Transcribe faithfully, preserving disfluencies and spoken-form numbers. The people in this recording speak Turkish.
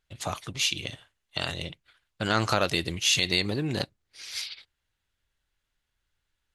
Farklı bir şey ya. Yani ben Ankara'daydım, hiç şeyde yemedim de.